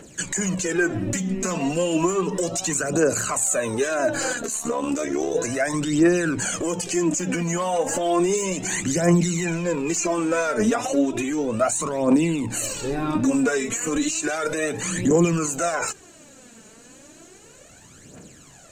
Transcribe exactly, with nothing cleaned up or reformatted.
Kun kelib bitta mo'min o'tkazadi hassanga. Islomda yo'q yangi yil, o'tkinchi dunyo foniy. Yangi yilni nishonlar yahudi yu nasroniy. Bunday kufr ishlar deb yo'limizda